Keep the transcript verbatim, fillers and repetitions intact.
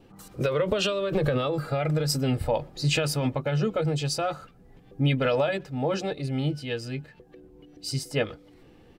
Добро пожаловать на канал Hard Reset Info. Сейчас я вам покажу, как на часах Mibra Lite можно изменить язык системы.